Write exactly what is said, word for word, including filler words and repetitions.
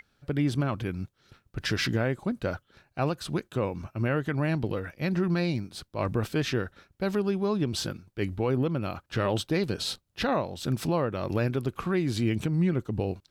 Japanese Mountain, Patricia Giaquinta, Alex Whitcomb, American Rambler, Andrew Maines, Barbara Fisher, Beverly Williamson, Big Boy Limina, Charles Davis, Charles in Florida, land of the crazy and communicable,